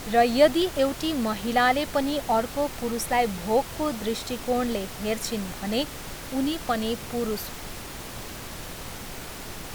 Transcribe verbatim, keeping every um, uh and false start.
र यदि एउटी महिलाले पनि अर्को पुरुषलाई भोगको दृष्टिकोणले हेर्छिन् भने उनी पनि पुरुष